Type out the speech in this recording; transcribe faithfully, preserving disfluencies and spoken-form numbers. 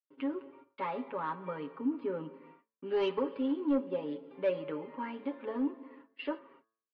trước trải tọa mời cúng dường. Người bố thí như vậy đầy đủ oai đức lớn, rất